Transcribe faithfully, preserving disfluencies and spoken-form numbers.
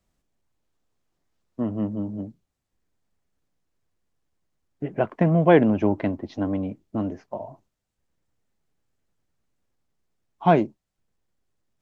うん、うん、うん、うん。え、楽天モバイルの条件ってちなみに何ですか？はい。